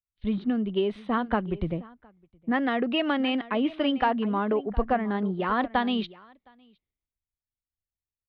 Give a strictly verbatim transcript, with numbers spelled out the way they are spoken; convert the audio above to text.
ಫ್ರಿಜ್ನೊಂದಿಗೆ ಸಾಕಾಗ್ಬಿಟ್ಟಿದೆ. ನನ್ನ ಅಡುಗೆ ಮನೇನ್ ice rink ಆಗಿ ಮಾಡೋ ಉಪಕರಣನ ಯಾರ್ ತಾನೇ ಇಷ್ಟ